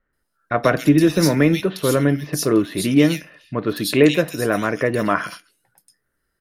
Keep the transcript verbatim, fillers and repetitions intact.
A partir de ese momento solamente se producirían motocicletas de la marca Yamaha.